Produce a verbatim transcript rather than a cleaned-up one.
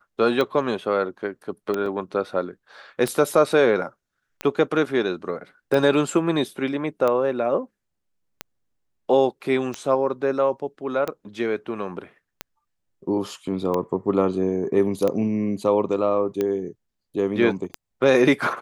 Entonces yo comienzo a ver qué, qué pregunta sale. Esta está severa. ¿Tú qué prefieres, brother? ¿Tener un suministro ilimitado de helado o que un sabor de helado popular lleve tu nombre? Uf, que un sabor popular, lleve- eh, un, sa- un sabor de helado lleve, lleve mi Yo, nombre. Federico.